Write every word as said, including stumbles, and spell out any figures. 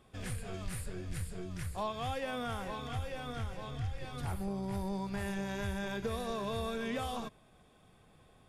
آقای من تموم دنیا